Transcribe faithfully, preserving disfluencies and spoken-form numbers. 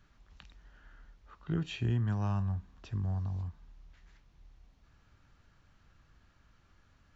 включи милану тимонову